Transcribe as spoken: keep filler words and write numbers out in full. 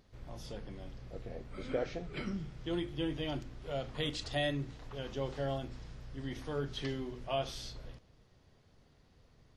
I'll second that. Okay, discussion? The only, the only thing on uh, page ten, uh, Joe Carolyn, you referred to us